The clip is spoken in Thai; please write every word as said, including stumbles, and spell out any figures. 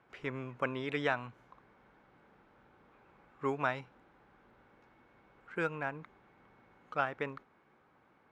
พิมพ์วันนี้หรือยังรู้ไหมเรื่องนั้นกลายเป็น